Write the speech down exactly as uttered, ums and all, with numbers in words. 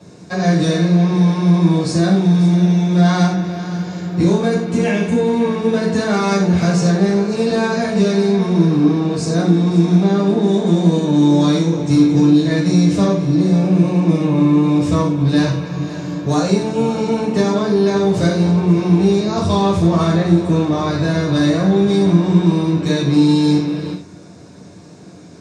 أجل مسمى يمتعكم متاعا حسنا إلى أجل مسمى ويؤتي كل ذي فضل فضله وإن تولوا فإني أخاف عليكم عذاب يوم كبير.